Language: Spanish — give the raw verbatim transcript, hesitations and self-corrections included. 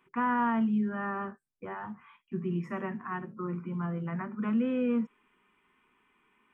cálidas, ¿ya? Que utilizaran harto el tema de la naturaleza,